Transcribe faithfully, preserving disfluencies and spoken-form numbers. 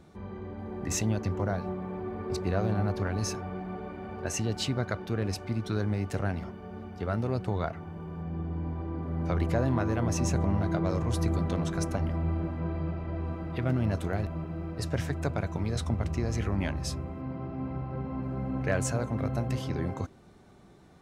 Diseño atemporal, inspirado en la naturaleza. La silla Chiba captura el espíritu del Mediterráneo, llevándolo a tu hogar. Fabricada en madera maciza con un acabado rústico en tonos castaño. Ébano y natural, es perfecta para comidas compartidas y reuniones. Realzada con ratán tejido y un cojín